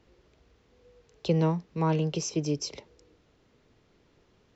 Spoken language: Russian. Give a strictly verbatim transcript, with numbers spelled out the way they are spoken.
кино маленький свидетель